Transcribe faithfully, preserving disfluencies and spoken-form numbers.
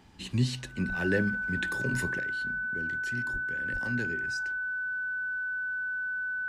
Ich nicht in allem mit Chrome vergleichen, weil die Zielgruppe eine andere ist.